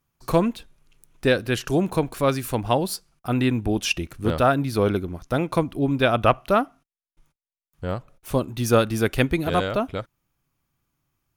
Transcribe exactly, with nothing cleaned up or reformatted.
kommt, der, der Strom kommt quasi vom Haus an den Bootssteg, wird ja. da in die Säule gemacht. Dann kommt oben der Adapter, ja. von dieser, dieser Camping-Adapter. Ja, ja, klar.